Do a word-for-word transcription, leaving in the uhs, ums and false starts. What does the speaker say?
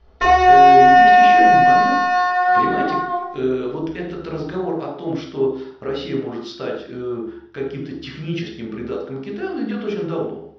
Есть еще один момент. Понимаете, вот этот разговор о том, что Россия может стать каким-то техническим придатком Китая, он идет очень давно.